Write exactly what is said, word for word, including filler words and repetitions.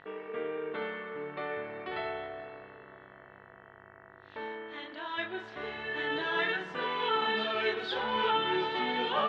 And I was filled, and I was filled, and I was filled with fear.